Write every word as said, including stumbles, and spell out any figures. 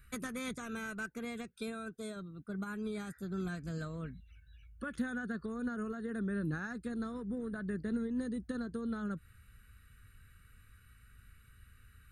दे चा मैं बकरे रखे हो ते कुर्बानी वास्ते तू ना चलो पठा ना था कौन ना रोला जेड़ा मेरे ना के ना वो बूंदा दे तेन इन्ने दिते ना तो ना